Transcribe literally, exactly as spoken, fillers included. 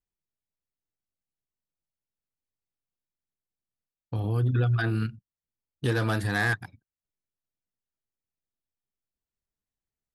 โอ้เยอรมันเยอรมันชนะ